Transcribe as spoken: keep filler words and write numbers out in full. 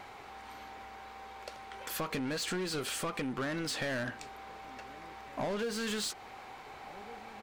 Fucking mysteries of fucking Brandon's hair. All it is is just